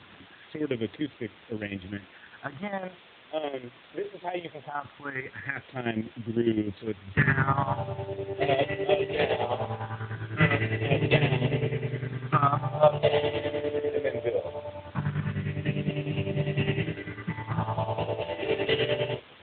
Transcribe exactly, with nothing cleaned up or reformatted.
sort of acoustic arrangement. Again, um, this is how you can cosplay a halftime groove. So it's down, up, up, down, up, up, and then build.